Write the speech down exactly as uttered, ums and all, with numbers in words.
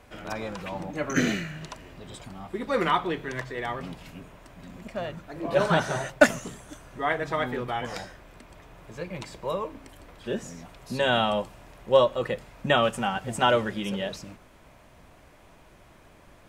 That game is awful. Never. They just turn off. We can play Monopoly for the next eight hours. We could. I can kill myself. Right? That's how I feel about it. Is that gonna explode? This? No. Well, okay. No, it's not. It's not overheating yet.